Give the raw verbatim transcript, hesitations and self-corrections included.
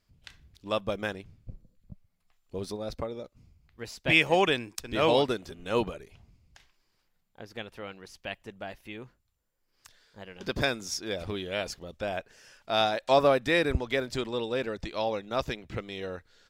Loved by many. What was the last part of that? Respected. Beholden to nobody. Beholden to nobody. I was going to throw in respected by few. I don't know. It depends, yeah, who you ask about that. Uh, although I did, and we'll get into it a little later, at the All or Nothing premiere,